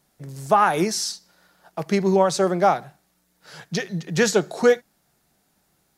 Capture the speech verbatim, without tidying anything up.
advice of people who aren't serving God. J- just a quick